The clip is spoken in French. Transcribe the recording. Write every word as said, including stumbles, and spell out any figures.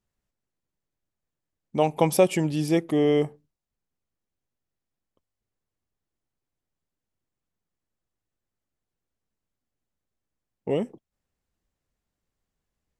Donc comme ça, tu me disais que... Ouais.